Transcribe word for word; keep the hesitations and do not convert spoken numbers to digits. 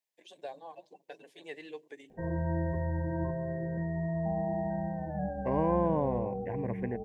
مش ضيعناها على طول بتاعت رافينيا دي اللوب دي. اه يا عم رافينيا